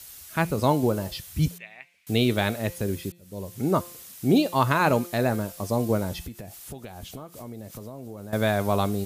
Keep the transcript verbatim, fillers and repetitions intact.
Hát az angolnás pite néven egyszerűsített dolog. Na, mi a három eleme az angolnás pite fogásnak, aminek az angol neve valami